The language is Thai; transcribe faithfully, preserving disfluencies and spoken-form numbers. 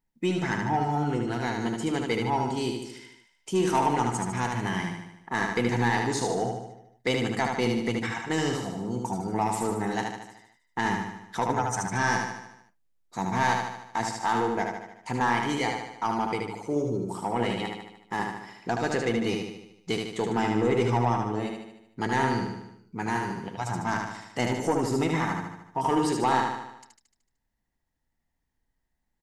วิ่งผ่านห้องห้องหนึ่งแล้วกันมันที่มันเป็นห้องที่ที่เขากำลังสัมภาษณ์ทนายอ่าเป็นทนายอาวุโสเป็นเหมือนกับเป็นเป็นพาร์ทเนอร์ของของลอเฟิร์มนั้นแหละอ่าเขากำลังสัมภาษณ์สัมภาษณ์อาอารมณ์แบบทนายที่จะเอามาเป็นคู่หูเขาอะไรเงี้ยอ่าแล้วก็จะเป็นเด็กเด็กจบใหม่หมดเลยเด็กเขาวังเลยมานั่งมานั่งแล้วก็สัมภาษณ์แต่ทุกคนคือไม่ผ่านเพราะเขารู้สึกว่า